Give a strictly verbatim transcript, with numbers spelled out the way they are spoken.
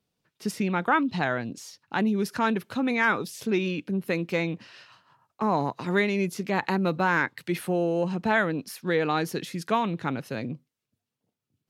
to see my grandparents. And he was kind of coming out of sleep and thinking, oh, I really need to get Emma back before her parents realise that she's gone, kind of thing.